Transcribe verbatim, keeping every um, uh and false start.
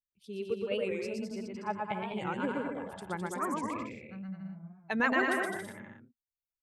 he would wait until he didn't have any underwear left to run his laundry. Mm-hmm. And that worked for him.